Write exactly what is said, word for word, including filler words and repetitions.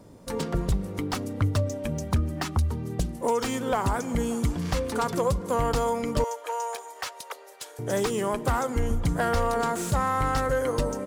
orí làání ká tó tọrọ ń gbogbo ẹ̀yin ọ̀tá mi ẹ rọra sáré o.